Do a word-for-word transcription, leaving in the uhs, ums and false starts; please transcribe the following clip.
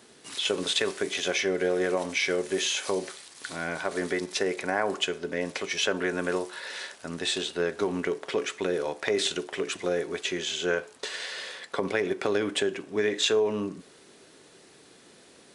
Some of the still pictures I showed earlier on showed this hub uh, having been taken out of the main clutch assembly in the middle, and this is the gummed up clutch plate or pasted up clutch plate, which is uh, completely polluted with its own